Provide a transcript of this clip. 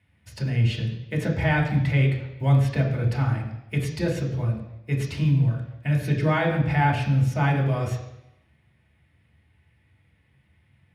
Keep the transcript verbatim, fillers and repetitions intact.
destination. It's a path you take one step at a time. It's discipline, it's teamwork, and it's the drive and passion inside of us